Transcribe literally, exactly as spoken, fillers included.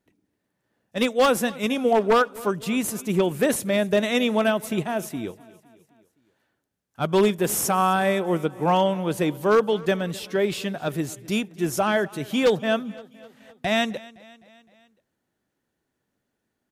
And it wasn't any more work for Jesus to heal this man than anyone else he has healed. I believe the sigh or the groan was a verbal demonstration of his deep desire to heal him, and